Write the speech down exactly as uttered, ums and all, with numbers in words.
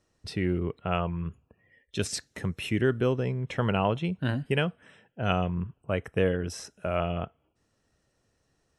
to um, just computer building terminology, mm-hmm. you know, um, like there's uh,